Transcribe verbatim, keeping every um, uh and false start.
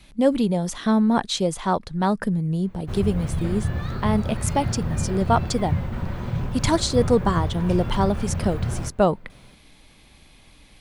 Nobody knows how much she has helped Malcolm and me by giving us these and expecting us to live up to them. He touched a little badge on the lapel of his coat as he spoke.